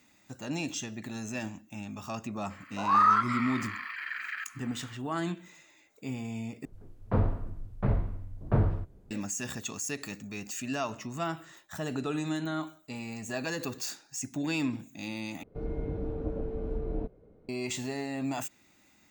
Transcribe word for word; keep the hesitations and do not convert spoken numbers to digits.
תתנית שבגלל זה בחרתי בה ללימוד במשך שבועיים. מסכת שעוסקת בתפילה או תשובה, חלק גדול ממנה זה אגדתות, סיפורים, שזה מאפשר